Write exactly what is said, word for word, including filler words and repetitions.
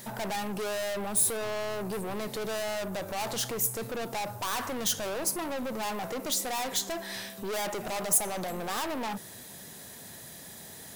kadangi mūsų gyvūnai turi beprotiškai stiprų tą patinišką jausmą, galbūt galima taip išsireikšti, jie taip rodo savo dominavimą.